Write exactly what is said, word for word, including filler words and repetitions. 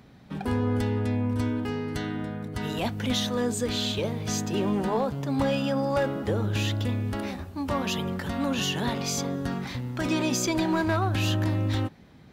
Я пришла за счастьем, вот мои ладошки. Боженька, ну жалься, поделись немножко.